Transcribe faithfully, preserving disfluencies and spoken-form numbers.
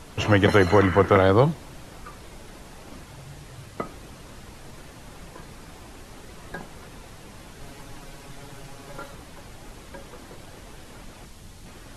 Δώσουμε και το υπόλοιπο τώρα εδώ.